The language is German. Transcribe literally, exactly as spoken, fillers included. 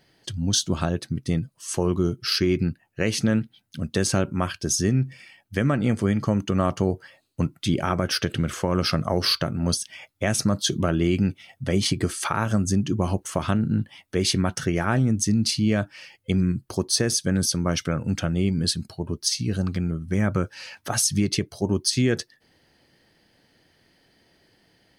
musst du halt mit den Folgeschäden rechnen. Und deshalb macht es Sinn, wenn man irgendwo hinkommt, Donato, und die Arbeitsstätte mit Feuerlöschern ausstatten muss, erstmal zu überlegen, welche Gefahren sind überhaupt vorhanden, welche Materialien sind hier im Prozess, wenn es zum Beispiel ein Unternehmen ist, im produzierenden Gewerbe, was wird hier produziert?